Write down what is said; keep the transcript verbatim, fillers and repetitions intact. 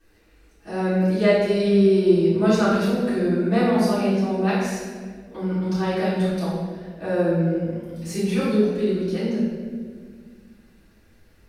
Hem, il y a des moi j'ai l'impression que même en s'organisant au max, on on travaille quand même tout le temps. Hem, c'est dur de couper les week-ends.